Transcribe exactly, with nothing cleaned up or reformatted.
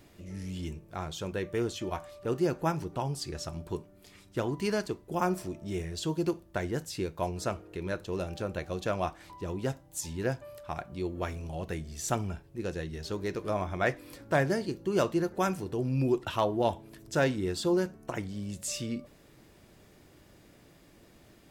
預言啊，上帝俾佢說話，有啲係關乎當時嘅審判，有啲咧就關乎耶穌基督第一次嘅降生。記唔記得早兩章第九章話有一子咧吓要為我哋而生啊？呢個就係耶穌基督啦嘛，係咪？但係咧亦都有啲咧關乎到末後，就係耶穌咧第二次